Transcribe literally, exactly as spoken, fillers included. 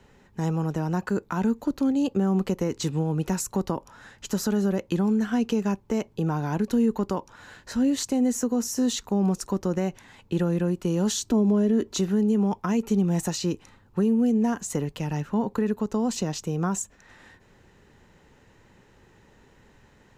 ないものではなく、あることに目を向けて自分を満たすこと、人それぞれいろんな背景があって今があるということ、そういう視点で過ごす思考を持つことで、いろいろいてよしと思える自分にも相手にも優しいウィンウィンなセルフケアライフを送れることをシェアしています。